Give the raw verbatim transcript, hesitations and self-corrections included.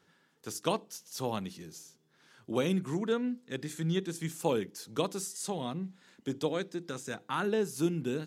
dass Gott zornig ist. Wayne Grudem, er definiert es wie folgt. Gottes Zorn bedeutet, dass er alle Sünde